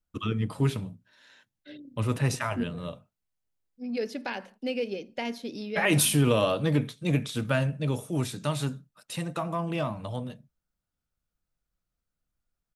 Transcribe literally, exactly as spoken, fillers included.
了，你哭什么？我说太吓人了。你有去把他那个也带去医院带吗？去了，那个那个值班那个护士，当时天刚刚亮，然后那